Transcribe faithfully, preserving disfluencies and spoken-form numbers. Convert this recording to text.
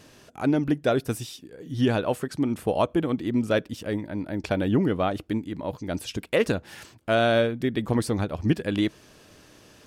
anderen Blick, dadurch, dass ich hier halt aufgewachsen bin und vor Ort bin und eben seit ich ein, ein, ein kleiner Junge war, ich bin eben auch ein ganzes Stück älter, äh, den, den Comic-Song halt auch miterlebt.